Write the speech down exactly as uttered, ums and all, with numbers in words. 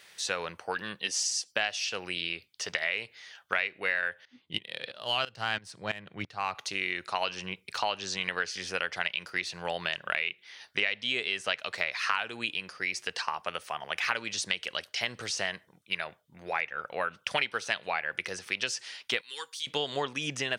so important, especially today, right? Where you know, a lot of the times when we talk to college and, colleges and universities that are trying to increase enrollment, right? The idea is like, okay, how do we increase the top of the funnel? Like, how do we just make it like ten percent, you know, wider or twenty percent wider? Because if we just get more people, more leads in at